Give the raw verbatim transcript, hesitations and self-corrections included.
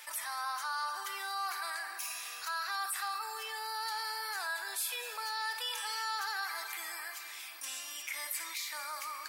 草原啊草原，驯马的阿哥，你可曾受